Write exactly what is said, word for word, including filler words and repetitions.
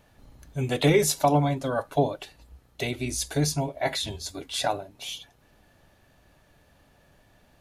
In the days following the report, Davies' personal actions were challenged.